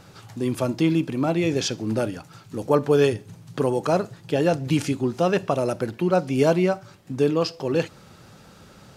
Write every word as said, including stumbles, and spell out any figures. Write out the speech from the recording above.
de infantil y primaria y de secundaria, lo cual puede provocar que haya dificultades para la apertura diaria de los colegios.